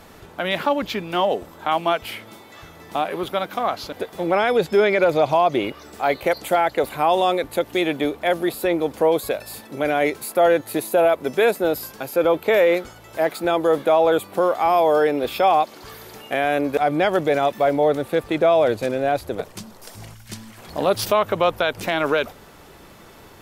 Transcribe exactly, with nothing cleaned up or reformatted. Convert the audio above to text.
I mean, how would you know how much uh, it was going to cost? When I was doing it as a hobby, I kept track of how long it took me to do every single process. When I started to set up the business, I said, okay, X number of dollars per hour in the shop, and I've never been out by more than fifty dollars in an estimate. Well, let's talk about that can of red.